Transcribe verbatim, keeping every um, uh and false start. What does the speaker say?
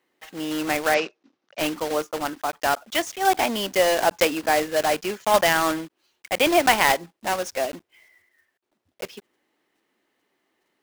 knee, my right ankle was the one fucked up. Just feel like I need to update you guys that I do fall down. I didn't hit my head. That was good. If you